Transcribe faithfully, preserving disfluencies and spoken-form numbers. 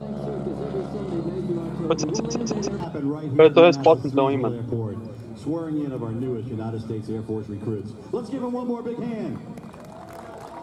Eu tô resposta então, hein, mano. Swearing in of our newest United States Air Force recruits. Let's give him one more big hand.